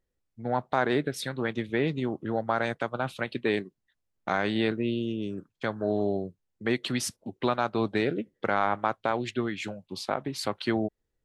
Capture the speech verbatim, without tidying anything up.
numa parede, assim, um duende verde, e o, e o Homem-Aranha tava na frente dele. Aí ele chamou meio que o, es- o planador dele pra matar os dois juntos, sabe? Só que o